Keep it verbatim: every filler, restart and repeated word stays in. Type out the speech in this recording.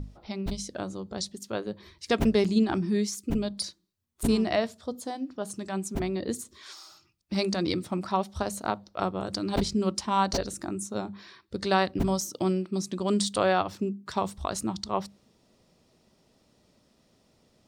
abhängig. Also beispielsweise, ich glaube in Berlin am höchsten mit zehn, elf Prozent, was eine ganze Menge ist. Hängt dann eben vom Kaufpreis ab, aber dann habe ich einen Notar, der das Ganze begleiten muss und muss eine Grundsteuer auf den Kaufpreis noch drauf.